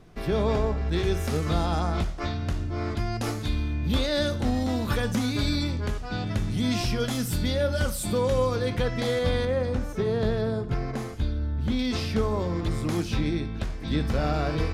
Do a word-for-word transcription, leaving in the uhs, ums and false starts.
Все весна. Не уходи, еще не спела столько песен, еще звучит в гитаре